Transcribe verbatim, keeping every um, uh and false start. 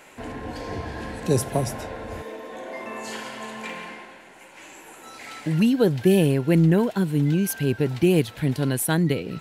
Das passt. We were there when no other newspaper dared print on a Sunday.